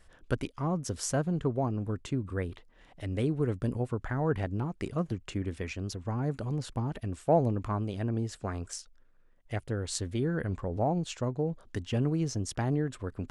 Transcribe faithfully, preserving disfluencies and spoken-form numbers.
but the odds of seven to one were too great, and they would have been overpowered had not the other two divisions arrived on the spot and fallen upon the enemy's flanks. After a severe and prolonged struggle, the Genoese and Spaniards were completely